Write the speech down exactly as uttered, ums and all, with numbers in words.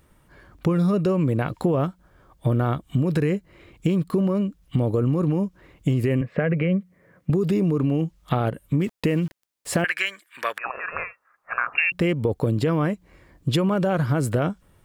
ᱯᱟᱹᱲᱦᱟᱹ ᱫᱚ ᱢᱮᱱᱟᱜ ᱠᱚᱣᱟ᱾ ᱚᱱᱟ ᱢᱩᱫᱽᱨᱮ ᱤᱧ ᱠᱩᱢᱟᱹᱝ ᱢᱚᱜᱚᱞ ᱢᱩᱨᱢᱩ, ᱤᱧᱨᱮᱱ ᱥᱟᱰᱜᱮᱧ ᱵᱩᱫᱤ ᱢᱩᱨᱢᱩ ᱟᱨ ᱢᱤᱫᱴᱮᱱ ᱥᱟᱰᱜᱮᱧ ᱵᱟᱹᱵᱩ ᱛᱮ ᱵᱚᱠᱚᱧ ᱡᱟᱶᱟᱭ ᱡᱚᱢᱟᱫᱟᱨ ᱦᱟᱸᱥᱫᱟ,